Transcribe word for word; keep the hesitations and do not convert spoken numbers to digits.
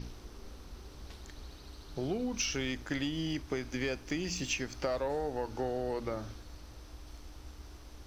лучшие клипы две тысячи второго года